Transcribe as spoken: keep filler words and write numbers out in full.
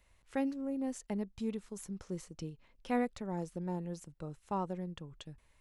Friendliness and a beautiful simplicity characterized the manners of both father and daughter.